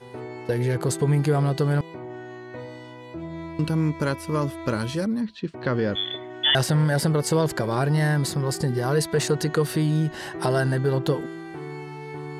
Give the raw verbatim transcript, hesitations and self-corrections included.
Takže jako vzpomínky mám na tom jenom. On tam pracoval v pražiarnách či v kaviárně? Já jsem, já jsem pracoval v kavárně, my jsme vlastně dělali specialty coffee, ale nebylo to